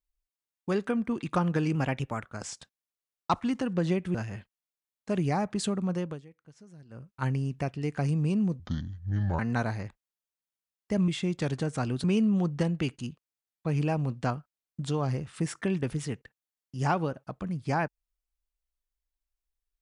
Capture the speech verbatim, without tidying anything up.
Welcome to icon गली Marathi podcast. आपली तर बजेट आहे. तर या एपिसोडमध्ये बजेट कसं झालं आणि त्यातले काही मेन मुद्दे मी मांडणार आहे. त्याविषयी चर्चा चालूच. मेन मुद्द्यांपैकी पहिला मुद्दा जो आहे फिस्कल डेफिसिट, यावर आपण या